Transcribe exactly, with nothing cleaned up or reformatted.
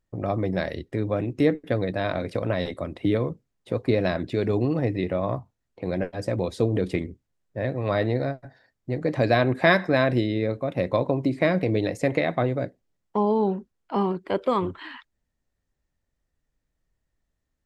Lúc đó mình lại tư vấn tiếp cho người ta ở chỗ này còn thiếu, chỗ kia làm chưa đúng hay gì đó, thì người ta sẽ bổ sung điều chỉnh. Đấy, còn ngoài những những cái thời gian khác ra thì có thể có công ty khác thì mình lại xen kẽ vào như vậy. Ồ, ờ, tớ tưởng Ừ.